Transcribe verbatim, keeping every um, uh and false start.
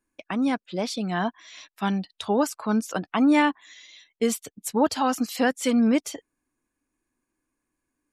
Anja Plechinger von Trostkunst. Und Anja ist zweitausendvierzehn mit